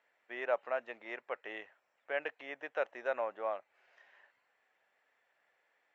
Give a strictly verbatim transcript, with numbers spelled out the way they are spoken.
ਵੀਰ ਆਪਣਾ ਜੰਗੀਰ ਭੱਟੀ, ਪਿੰਡ ਕੀਰ ਦੀ ਧਰਤੀ ਦਾ ਨੌਜਵਾਨ।